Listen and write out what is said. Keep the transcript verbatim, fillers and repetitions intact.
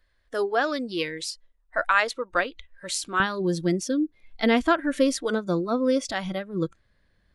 Though well in years, her eyes were bright, her smile was winsome, and I thought her face one of the loveliest I had ever looked.